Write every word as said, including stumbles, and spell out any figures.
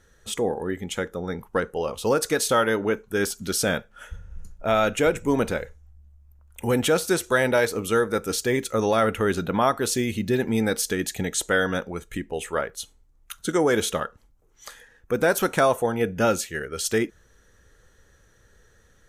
store, or you can check the link right below. So let's get started with this dissent. Uh, Judge Bumate. When Justice Brandeis observed that the states are the laboratories of democracy, he didn't mean that states can experiment with people's rights. It's a good way to start. But that's what California does here. The state